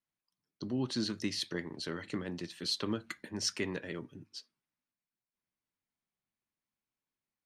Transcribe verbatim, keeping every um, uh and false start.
The waters of these springs are recommended for stomach and skin ailments.